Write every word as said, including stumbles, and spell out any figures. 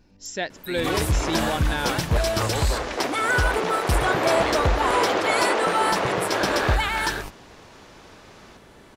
Set blue in C one now.